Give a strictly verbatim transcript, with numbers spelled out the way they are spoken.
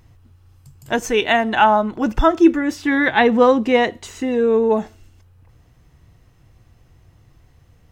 Let's see, and um, with Punky Brewster, I will get to...